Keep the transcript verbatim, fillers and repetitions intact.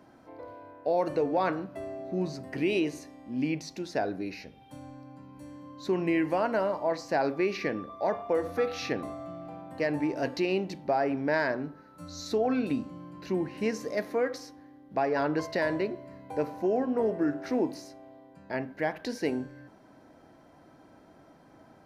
or the one whose grace leads to salvation. So nirvana or salvation or perfection can be attained by man solely through his efforts by understanding the Four Noble Truths and practicing